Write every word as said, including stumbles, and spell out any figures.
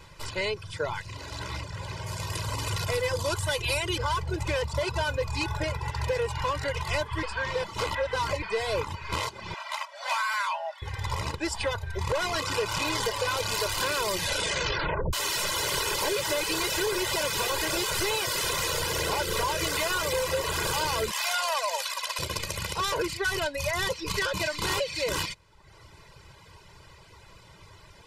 tank truck. And it looks like Andy Hoffman's going to take on the deep pit that has conquered every tree of the Valley day. Wow! This truck well into the teens of thousands of pounds. And he's making it through. He's going to conquer this pit. I'm bogging down a little bit. Oh, no! Oh, he's right on the edge. He's not going to make it.